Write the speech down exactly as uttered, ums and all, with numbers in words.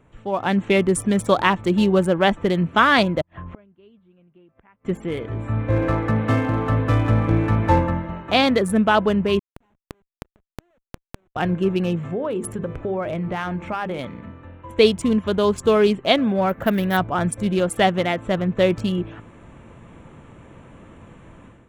for unfair dismissal after he was arrested and fined for engaging in gay practices. And Zimbabwean-based on giving a voice to the poor and downtrodden. Stay tuned for those stories and more coming up on Studio seven at seven thirty.